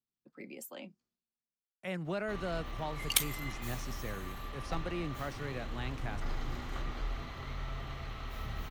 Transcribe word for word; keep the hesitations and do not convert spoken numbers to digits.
previously. And what are the qualifications necessary if somebody incarcerated at Lancaster